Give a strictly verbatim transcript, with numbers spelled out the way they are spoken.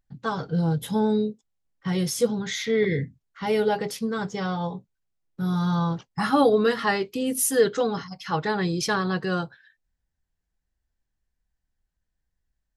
大呃葱，还有西红柿，还有那个青辣椒，嗯、然后我们还第一次中午还挑战了一下那个